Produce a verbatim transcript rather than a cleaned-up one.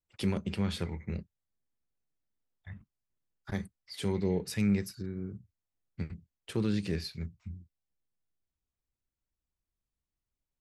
行きま、行きました、僕も。はい。はい。ちょうど先月、うん、ちょうど時期ですよね。うん